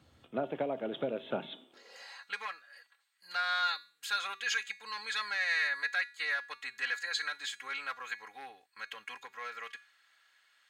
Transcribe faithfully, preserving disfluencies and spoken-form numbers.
Να είστε καλά, καλησπέρα σε εσάς. Λοιπόν, να σας ρωτήσω εκεί που νομίζαμε μετά και από την τελευταία συνάντηση του Έλληνα Πρωθυπουργού με τον Τούρκο Πρόεδρο ότι